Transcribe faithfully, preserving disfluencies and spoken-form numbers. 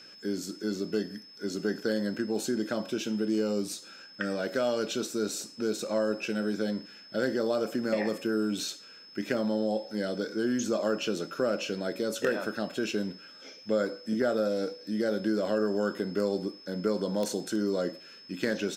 is is a big is a big thing, and people see the competition videos and they're like, oh, it's just this this arch and everything. I think a lot of female yeah. lifters become, you know, they, they use the arch as a crutch, and like that's great yeah. for competition, but you gotta you gotta do the harder work and build and build the muscle too. Like you can't just